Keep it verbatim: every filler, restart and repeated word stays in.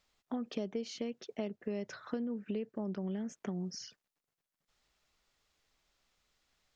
En cas d'échec, elle peut être renouvelée pendant l'instance.